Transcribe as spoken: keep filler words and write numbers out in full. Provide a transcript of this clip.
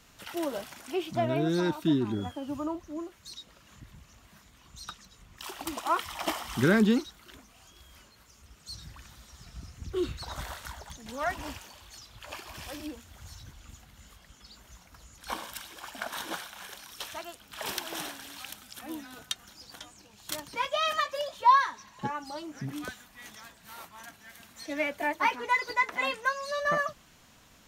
Pula. Vixe, tá vendo? É, filho. A cajuba não pula. Ó. Grande, hein? Gordo. Olha. Peguei. Peguei uma trincha. Tamanho do bicho. Deixa eu ver atrás. Ai, cuidado, cuidado. Peraí. Não, não, não, não.